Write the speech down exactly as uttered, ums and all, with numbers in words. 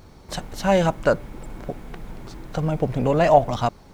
ใช่ครับแต่ทำไมผมถึงโดนไล่ออกล่ะครับ